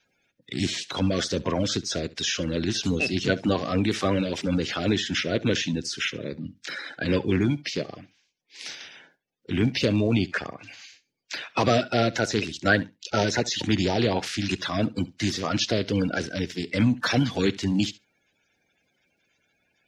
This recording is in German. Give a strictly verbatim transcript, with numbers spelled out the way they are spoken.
Ich komme aus der Bronzezeit des Journalismus. Ich habe noch angefangen, auf einer mechanischen Schreibmaschine zu schreiben. Einer Olympia. Olympia Monika. Aber äh, tatsächlich, nein, äh, es hat sich medial ja auch viel getan und diese Veranstaltungen, also eine W M kann heute nicht